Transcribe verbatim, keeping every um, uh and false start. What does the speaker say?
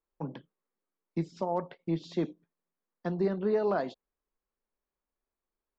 He sought his ship, and then realized